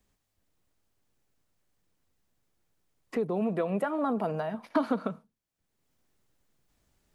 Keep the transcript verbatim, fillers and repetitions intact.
되게 너무 명작만 봤나요?